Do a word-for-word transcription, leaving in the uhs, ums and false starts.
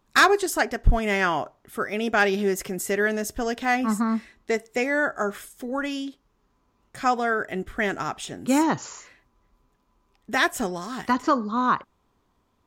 I would just like to point out for anybody who is considering this pillowcase uh-huh. that there are forty color and print options. Yes. That's a lot. That's a lot.